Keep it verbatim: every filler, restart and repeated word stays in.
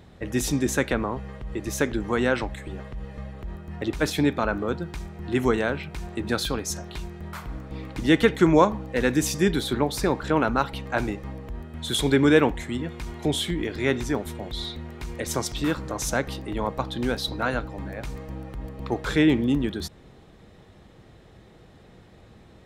Elle dessine des sacs à main et des sacs de voyage en cuir. Elle est passionnée par la mode, les voyages et bien sûr les sacs. Il y a quelques mois, elle a décidé de se lancer en créant la marque Amé. Ce sont des modèles en cuir, conçus et réalisés en France. Elle s'inspire d'un sac ayant appartenu à son arrière-grand-mère pour créer une ligne de